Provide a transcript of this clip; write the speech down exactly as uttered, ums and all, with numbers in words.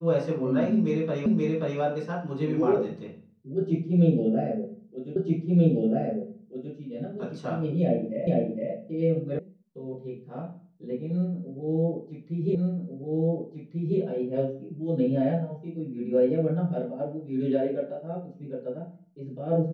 वो ऐसे बोल रहा है कि मेरे परि मेरे परिवार के साथ मुझे भी वो मार देते। वो चिट्ठी में ही बोल रहा है वो। वो जो चिट्ठी में ही बोल रहा है वो। वो जो चीज़ है ना वो अच्छा, चिट्ठी में ही आई है आई है कि मेरे तो ठीक था, लेकिन वो चिट्ठी ही वो चिट्ठी ही आई है उसकी, वो नहीं आया ना, उसकी कोई वीडियो आई है, वरना हर बार वो वीडियो जारी करता था, कुछ भी करता था। इस बार